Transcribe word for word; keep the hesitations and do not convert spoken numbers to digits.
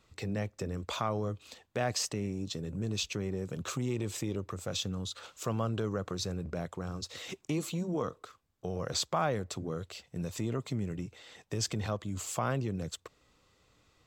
connect and empower backstage and administrative and creative theater professionals from underrepresented backgrounds. If you work or aspire to work in the theater community, this can help you find your next